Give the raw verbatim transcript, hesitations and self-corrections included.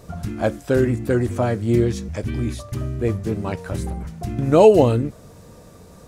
At thirty, thirty-five years, at least, they've been my customer. No one